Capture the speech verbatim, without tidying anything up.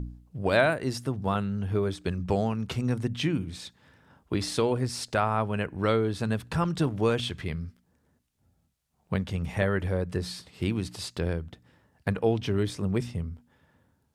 Where is the one who has been born King of the Jews? We saw his star when it rose and have come to worship him." When King Herod heard this, he was disturbed, and all Jerusalem with him.